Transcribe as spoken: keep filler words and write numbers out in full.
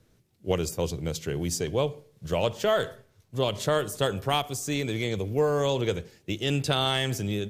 What is Fellowship of the Mystery? We say, well, draw a chart. Draw a chart starting prophecy in the beginning of the world. We got the, the end times, and you